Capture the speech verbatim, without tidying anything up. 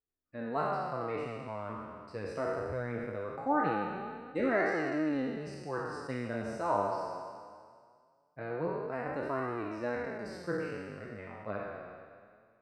and last automation on to start preparing for the recording, they were actually doing an esports thing themselves. Uh, well, I have to find the exact description right now, but